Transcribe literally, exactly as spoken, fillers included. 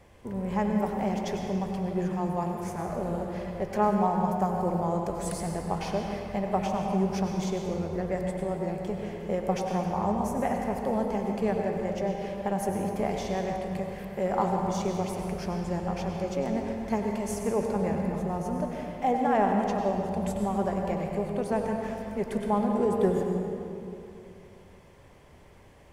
Həmin vaxt əgər çırpınmaq kimi bir hal varsa, e, travma almaqdan qorumalıdır, xüsusən də başı. Yəni başın altı yumuşaq bir şey qoyula bilər və ya tutula bilər ki, e, baş travma almasın və ətrafda ona təhlükə yarada biləcək hər hansı bir iti əşya və ya ki, e, ağır bir şey varsa ki, uşağın üzərinə aşa biləcək. Yəni təhlükəsiz bir ortam yaratmaq lazımdır. Əlini ayağını çabalamaqdan tutmağa da gərək yoxdur. Zaten e, tutmanın öz dövrü